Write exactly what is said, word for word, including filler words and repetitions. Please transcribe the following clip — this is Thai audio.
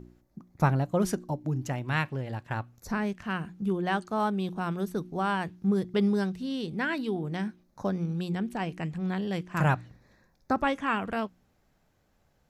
ฟังแล้วก็รู้สึกอบอุ่นใจมากเลยล่ะครับใช่ค่ะอยู่แล้วก็มีความรู้สึกว่าเป็นเมืองที่น่าอยู่นะคนมีน้ำใจกันทั้งนั้นเลยค่ะครับต่อไปค่ะเรา